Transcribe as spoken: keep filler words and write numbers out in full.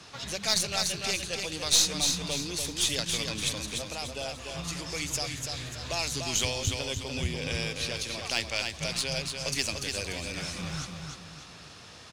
Za każdym razem piękne, ponieważ mam tutaj mnóstwo przyjaciół na Dolnym Śląsku. Naprawdę w tych okolicach bardzo dużo, daleko mój e, przyjaciel ma knajpę, także odwiedzam te rejony.